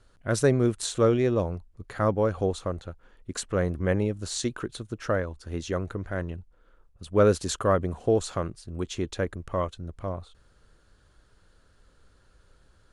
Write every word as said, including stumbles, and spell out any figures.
As they moved slowly along, the cowboy horse hunter explained many of the secrets of the trail to his young companion, as well as describing horse hunts in which he had taken part in the past.